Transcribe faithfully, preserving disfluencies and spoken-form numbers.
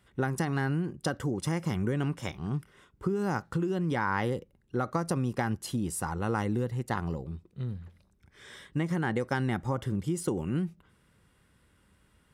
หลังจากนั้นจะถูกแช่แข็งด้วยน้ำแข็งเพื่อเคลื่อนย้ายแล้วก็จะมีการฉีดสารละลายเลือดให้จางลงในขณะเดียวกันเนี่ยพอถึงที่ศูนย์